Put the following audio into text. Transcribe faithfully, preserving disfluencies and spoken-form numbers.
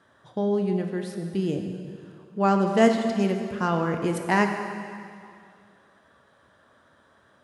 whole universal being, while the vegetative power is active